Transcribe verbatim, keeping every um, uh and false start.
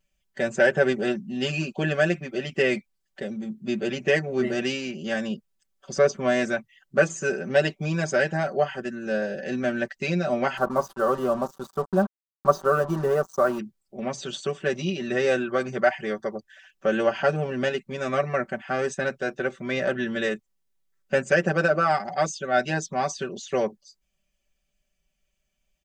كان ساعتها بيبقى ليه كل ملك بيبقى ليه تاج. كان بي- بيبقى ليه تاج وبيبقى تمام. ليه يعني خصائص مميزة. بس ملك مينا ساعتها وحد ال- المملكتين، أو وحد مصر العليا ومصر السفلى. مصر العليا دي اللي هي الصعيد، ومصر السفلى دي اللي هي الوجه بحري يعتبر. فاللي وحدهم الملك مينا نارمر كان حوالي سنة تلاتة آلاف ومية قبل الميلاد. كان ساعتها بدأ بقى عصر بعديها اسمه عصر الأسرات.